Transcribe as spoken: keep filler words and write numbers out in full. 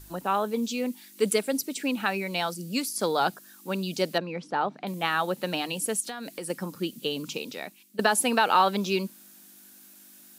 with Olive and June, the difference between how your nails used to look when you did them yourself and now with the Mani system is a complete game changer. The best thing about Olive and June